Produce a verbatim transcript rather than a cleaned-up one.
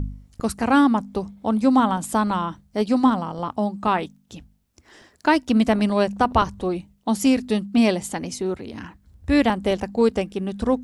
koska Raamattu on Jumalan sanaa ja Jumalalla on kaikki. Kaikki, mitä minulle tapahtui, on siirtynyt mielessäni syrjään. Pyydän teiltä kuitenkin nyt